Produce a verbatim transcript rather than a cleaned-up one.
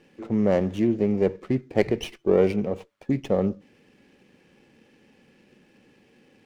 command using the prepackaged version of Python